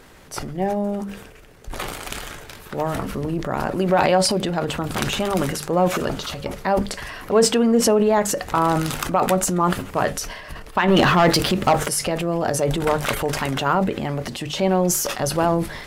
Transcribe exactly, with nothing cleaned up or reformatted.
to know for Libra. Libra, I also do have a Twin Flame channel. Link is below if you'd like to check it out. I was doing the Zodiacs um, about once a month, but finding it hard to keep up the schedule as I do work a full-time job and with the two channels as well.